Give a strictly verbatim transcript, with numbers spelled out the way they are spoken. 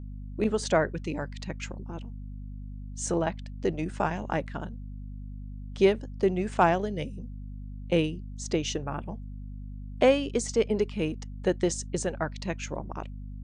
We will start with the architectural model. Select the New File icon. Give the new file a name, A Station Model. A is to indicate that this is an architectural model.